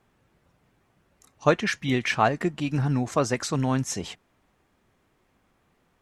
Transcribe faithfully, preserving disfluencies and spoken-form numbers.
Heute spielt Schalke gegen Hannover sechsundneunzig.